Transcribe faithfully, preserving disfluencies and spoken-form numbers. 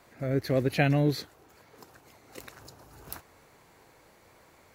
uh, to other channels.